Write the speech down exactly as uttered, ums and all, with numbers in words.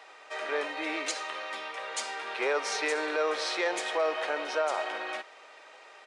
Rendí que el cielo siento alcanzar.